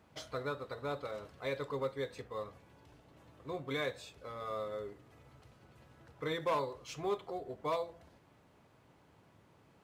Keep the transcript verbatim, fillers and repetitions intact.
тогда-то, тогда-то, а я такой в ответ, типа, ну, блядь, э, проебал шмотку, упал.